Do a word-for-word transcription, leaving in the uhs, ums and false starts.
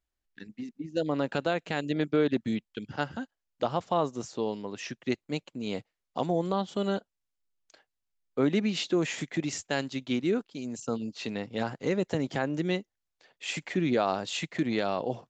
Yani bir, bir zamana kadar kendimi böyle büyüttüm. Haha, daha fazlası olmalı. Şükretmek niye? Ama ondan sonra öyle bir işte o şükür istenci geliyor ki insanın içine. Ya evet, hani kendimi şükür ya, şükür ya, oh